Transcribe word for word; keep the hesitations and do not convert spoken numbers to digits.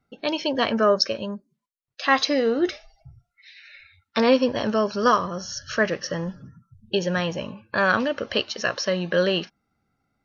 anything that involves getting tattooed and anything that involves Lars Frederiksen is amazing. Uh, I'm going to put pictures up so you believe.